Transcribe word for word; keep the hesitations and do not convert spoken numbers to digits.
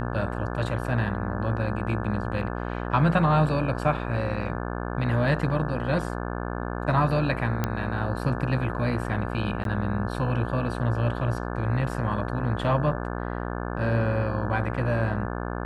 تلتاشر سنة، يعني الموضوع ده جديد بالنسبة لي. عامة أنا عاوز أقول لك صح، آه، من هواياتي برضو الرسم. بس أنا عاوز أقول لك عن أنا وصلت ليفل كويس يعني فيه. أنا من صغري خالص وأنا صغير خالص كنت بنرسم على طول ونشخبط. آه، وبعد كده